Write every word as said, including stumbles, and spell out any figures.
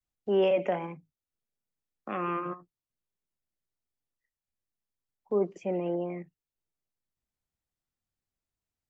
ये तो है। हाँ। कुछ नहीं है।